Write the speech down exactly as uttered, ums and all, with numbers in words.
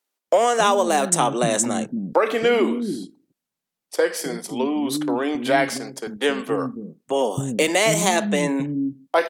on our laptop last night. Breaking news. Texans lose Kareem Jackson to Denver. Boy, and that happened like